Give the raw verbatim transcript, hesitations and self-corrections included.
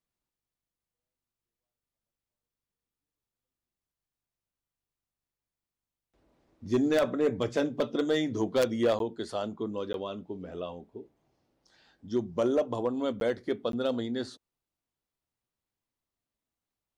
जिनने अपने वचन पत्र में ही धोखा दिया हो किसान को, नौजवान को, महिलाओं को, जो बल्लभ भवन में बैठ के पंद्रह महीने